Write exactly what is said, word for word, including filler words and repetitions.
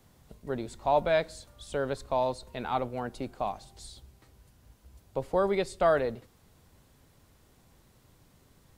reduce callbacks, service calls, and out-of-warranty costs. Before we get started,